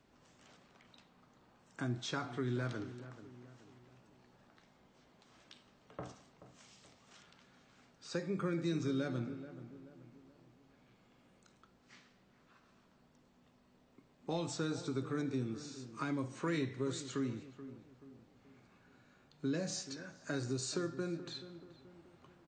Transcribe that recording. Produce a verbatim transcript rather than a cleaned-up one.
and chapter eleven. Second Corinthians eleven. Paul says to the Corinthians, I am afraid, verse three, lest as the serpent